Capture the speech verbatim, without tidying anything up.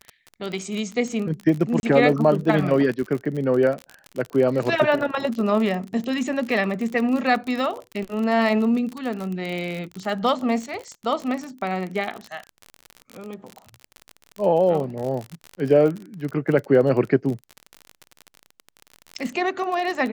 Lo decidiste sin No entiendo ni por qué siquiera hablas mal de mi consultármelo. novia. Yo creo que mi novia la cuida No estoy mejor que tú. hablando mal de tu novia. Estoy diciendo que la metiste muy rápido en una, en un vínculo en donde, o sea, dos meses, dos meses para ya, o sea, es muy poco. No, No. no. Ella, yo creo que la cuida mejor que tú. Es que ve cómo eres de